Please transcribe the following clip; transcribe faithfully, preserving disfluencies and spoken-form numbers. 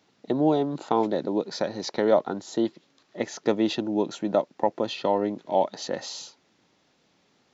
M O M found that the worksite has carried out unsafe excavation works without proper shoring or access